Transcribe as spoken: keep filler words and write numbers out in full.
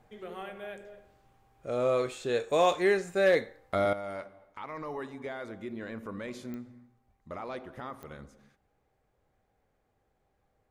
Behind that? Oh shit. Well, here's the thing. Uh, I don't know where you guys are getting your information, but I like your confidence.